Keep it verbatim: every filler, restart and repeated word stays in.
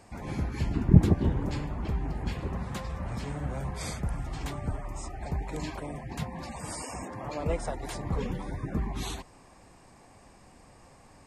Mama next I get to go.